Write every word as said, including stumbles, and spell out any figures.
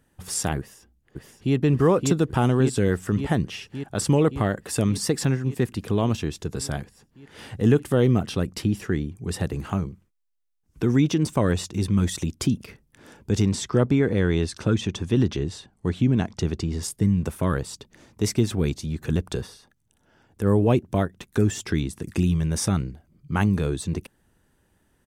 south. He had been brought to the Pana Reserve from Pench, a smaller park some six hundred fifty kilometres to the south. It looked very much like T three was heading home. The region's forest is mostly teak, but in scrubbier areas closer to villages, where human activity has thinned the forest, this gives way to eucalyptus. There are white-barked ghost trees that gleam in the sun, mangoes and